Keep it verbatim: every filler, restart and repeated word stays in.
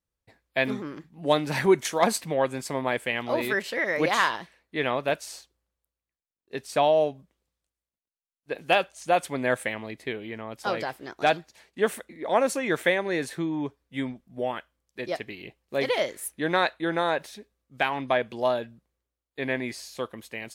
and mm-hmm. ones I would trust more than some of my family. Oh, for sure, which, yeah. You know, that's, it's all, th- that's that's when they're family too, you know, it's oh, like. Oh, definitely. That, your, honestly, your family is who you want it yep. to be. Like, it is. You're not, you're not bound by blood in any circumstance.